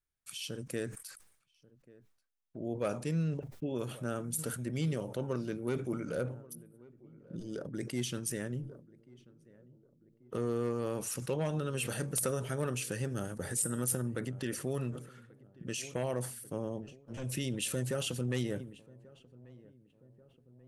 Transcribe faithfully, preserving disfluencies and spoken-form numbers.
في الشركات. وبعدين برضو احنا مستخدمين يعتبر للويب وللاب، الابليكيشنز يعني. أه فطبعا انا مش بحب استخدم حاجه وانا مش فاهمها. بحس ان أنا مثلا بجيب تليفون مش بعرف، آه، مش فاهم فيه مش فاهم فيه عشرة في المية.